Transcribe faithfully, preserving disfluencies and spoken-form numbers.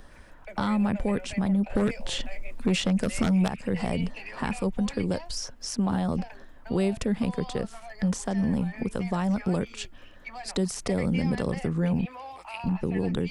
Ah, my porch, my new porch. Grushenka flung back her head, half opened her lips, smiled, waved her handkerchief, and suddenly, with a violent lurch, stood still in the middle of the room, looking bewildered.